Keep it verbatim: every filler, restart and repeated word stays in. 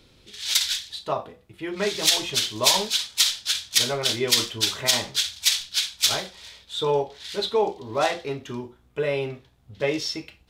stop it. If you make the motions long, you're not going to be able to hang, right? So let's go right into playing basic